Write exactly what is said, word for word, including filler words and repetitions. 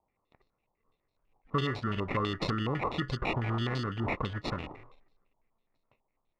Różne rodzaje czynności wykonujemy błyskawiczami.